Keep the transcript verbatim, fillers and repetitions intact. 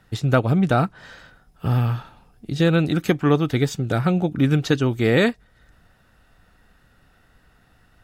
계신다고 합니다. 아, 이제는 이렇게 불러도 되겠습니다. 한국 리듬 체조계의